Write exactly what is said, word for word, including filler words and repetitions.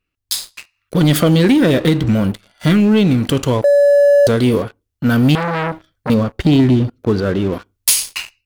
Kwenye familia ya Edmund, Henry ni mtoto wa kuzaliwa na Mia ni wa pili kuzaliwa.